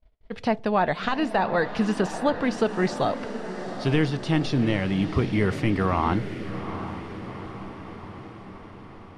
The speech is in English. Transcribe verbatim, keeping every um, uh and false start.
to protect the water. How does that work? Because it's a slippery, slippery slope. So there's a tension there that you put your finger on.